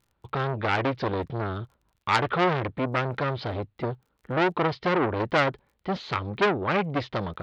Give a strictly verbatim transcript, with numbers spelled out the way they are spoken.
लोकांक गाडी चलयतना आडखळ हाडपी बांदकाम साहित्य लोक रस्त्यार उडयतात तें सामकें वायट दिसता म्हाका.